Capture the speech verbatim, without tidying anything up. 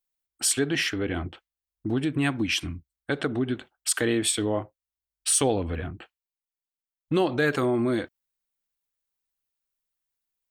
Следующий вариант будет необычным. Это будет, скорее всего, соло-вариант. Но до этого мы